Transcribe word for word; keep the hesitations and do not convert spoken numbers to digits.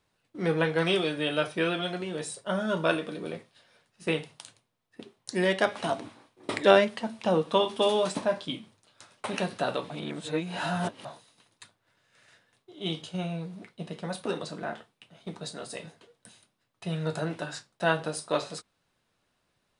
De Blancanieves, de la ciudad de Blancanieves. Ah, vale, vale, vale. Sí, sí, lo he captado. Lo he captado, todo, todo está aquí. Lo he captado. Y, ¿Y, qué, ¿Y de qué más podemos hablar? Y pues no sé. Tengo tantas, tantas cosas.